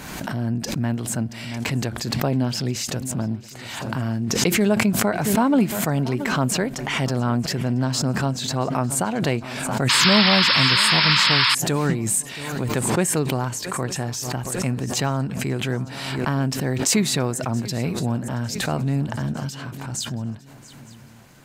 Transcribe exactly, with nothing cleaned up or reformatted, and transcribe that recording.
and Mendelssohn, conducted by Nathalie Stutzmann. And if you're looking for a family-friendly concert, head along to the National Concert Hall on Saturday for Snow White and the Seven Short Stories with the Whistle Blast Quartet. That's in the John Field Room. And there are two shows on the day, one at twelve noon and at half past one.